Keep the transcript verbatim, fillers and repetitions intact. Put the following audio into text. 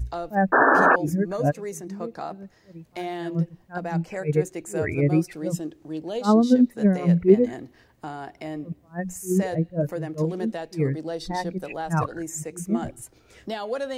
of people's most recent hookup and about characteristics of the most recent relationship that they had been in, uh, and said for them to limit that to a relationship that lasted at least six months. Now, what do they